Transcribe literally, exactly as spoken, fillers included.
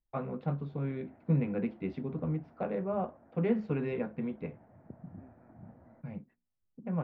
あの、ちゃんとそういう訓練ができて仕事が見つかれば、とりあえずそれでやってみて、はい。で、ま